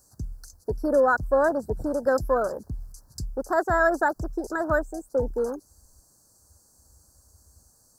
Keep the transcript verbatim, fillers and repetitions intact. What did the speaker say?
The key to walk forward is the key to go forward. Because I always like to keep my horses thinking,